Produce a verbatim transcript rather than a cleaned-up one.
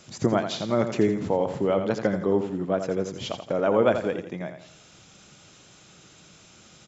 it's too much. I'm not queuing for food. I'm just gonna go with whatever's shorter, like whatever I feel like eating. Like